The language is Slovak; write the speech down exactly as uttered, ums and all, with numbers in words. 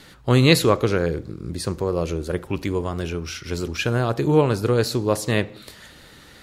Oni nie sú akože, by som povedal, že zrekultivované, že už že zrušené, ale tie uholné zdroje sú vlastne